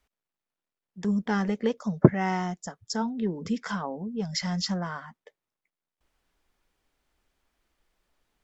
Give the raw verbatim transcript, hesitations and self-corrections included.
ดวงตาเล็กๆของแพรจับจ้องอยู่ที่เขาอย่างชาญฉลาด